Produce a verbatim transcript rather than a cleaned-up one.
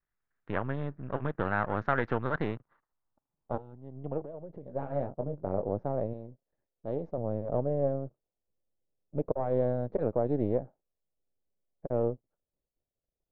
Thì ông mới ông mới tưởng là ủa sao lại trùng nữa thì ờ, nhưng, nhưng mà lúc đấy ông mới chưa nhận ra ấy à, ông mới bảo là ủa sao lại đấy, xong rồi ông mới mới coi ờ, chắc là coi cái gì á. Ừ,